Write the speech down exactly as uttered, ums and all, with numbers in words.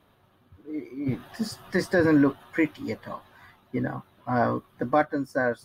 I- I- this this doesn't look pretty at all. You know, uh, the buttons are